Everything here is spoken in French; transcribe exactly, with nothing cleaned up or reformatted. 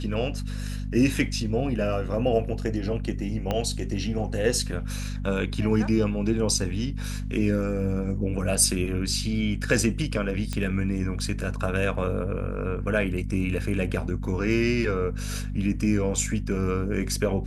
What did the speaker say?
pertinente. Et effectivement, il a vraiment rencontré des gens qui étaient immenses, qui étaient gigantesques, euh, qui l'ont D'accord. aidé à un moment donné dans sa vie. Et euh, bon, voilà, c'est aussi très épique hein, la vie qu'il a menée. Donc, c'était à travers, euh, voilà, il a été, il a fait la guerre de Corée. Euh, il était ensuite euh, expert